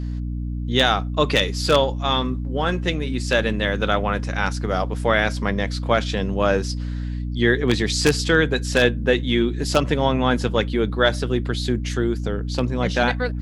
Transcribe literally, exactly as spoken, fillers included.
Yeah. Okay. So um, one thing that you said in there that I wanted to ask about before I ask my next question was your, it was your sister that said that you, something along the lines of like you aggressively pursued truth or something like that. Never,